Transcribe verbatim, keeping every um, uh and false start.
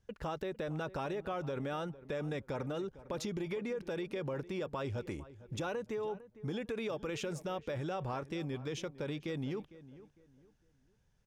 ખાતે તેમના કાર્યકાળ દરમિયાન તેમને કર્નલ પછી બ્રિગેડિયર તરીકે બઢતી અપાઈ હતી, જ્યારે તેઓ મિલિટરી ઓપરેશન્સના પહેલા ભારતીય નિર્દેશક તરીકે નિયુક્ત